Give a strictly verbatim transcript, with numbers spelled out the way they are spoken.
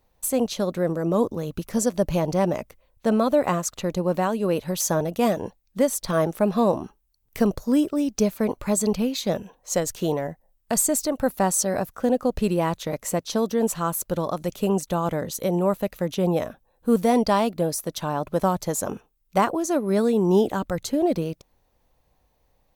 Raising children remotely because of the pandemic, the mother asked her to evaluate her son again, this time from home. Completely different presentation, says Keener, assistant professor of clinical pediatrics at Children's Hospital of the King's Daughters in Norfolk, Virginia, who then diagnosed the child with autism. That was a really neat opportunity.